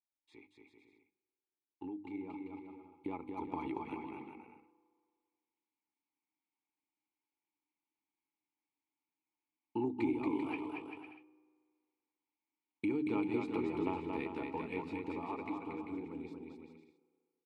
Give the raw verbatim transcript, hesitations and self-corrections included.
Lukija Jarkko Pajunen. Lukijalle. Joitain historian lähteitä on etsittävä arkistojen kylmenistä.